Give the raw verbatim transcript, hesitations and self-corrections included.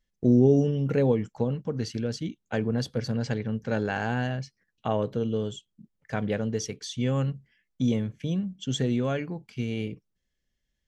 Hubo un revolcón, por decirlo así. Algunas personas salieron trasladadas, a otros los cambiaron de sección y en fin, sucedió algo que